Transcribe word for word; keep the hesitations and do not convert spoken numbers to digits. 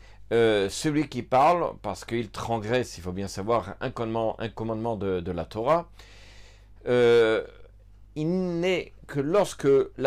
Euh, celui qui parle, parce qu'il transgresse, il faut bien savoir, un commandement, un commandement de, de la Torah, euh, il n'est que lorsque